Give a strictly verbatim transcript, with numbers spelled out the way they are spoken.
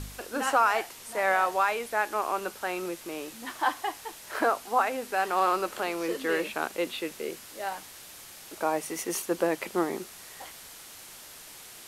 The not site, yet, Sarah, why is that not on the plane with me? Why is that not on the plane with Jerusha? It should be. Yeah. Guys, this is the Birkin room.